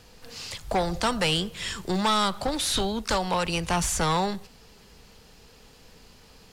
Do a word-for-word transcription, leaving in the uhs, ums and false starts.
com também uma consulta, uma orientação